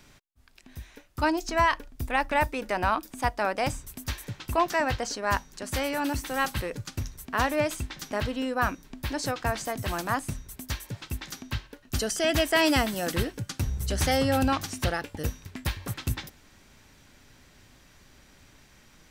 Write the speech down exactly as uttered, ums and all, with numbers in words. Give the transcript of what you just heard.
こんにちは、ブラックラピッドの佐藤です。今回私は女性用のストラップ アールエスダブリューワン の紹介をしたいと思います。女性デザイナーによる女性用のストラップ。